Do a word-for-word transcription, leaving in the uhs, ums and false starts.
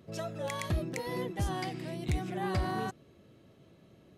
trong lại bên đời khơi đêm ra